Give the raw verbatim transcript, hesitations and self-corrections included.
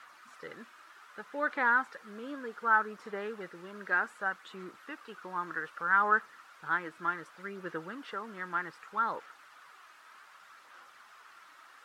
The forecast, mainly cloudy today with wind gusts up to fifty kilometers per hour. The high is minus three with a wind chill near minus twelve.